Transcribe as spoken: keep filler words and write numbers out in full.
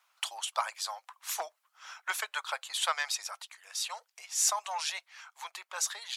Arthrose par exemple. Faux. Le fait de craquer soi-même ses articulations est sans danger. Vous ne déplacerez